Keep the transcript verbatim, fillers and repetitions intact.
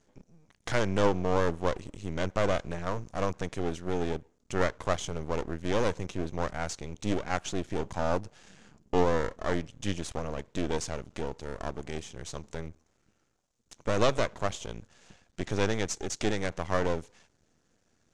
kind of know more of what he meant by that now. I don't think it was really a direct question of what it revealed. I think he was more asking, do you actually feel called, or are you, do you just want to like do this out of guilt or obligation or something? But I love that question because I think it's it's getting at the heart of